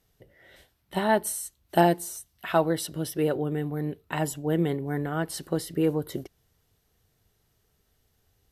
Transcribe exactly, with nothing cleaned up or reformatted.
That's that's how we're supposed to be at women. We're as women, we're not supposed to be able to